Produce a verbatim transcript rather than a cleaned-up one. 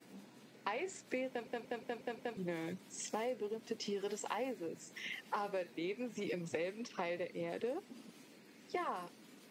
Eisbären, zwei berühmte Tiere des Eises. Aber leben sie im selben Teil der Erde? Ja,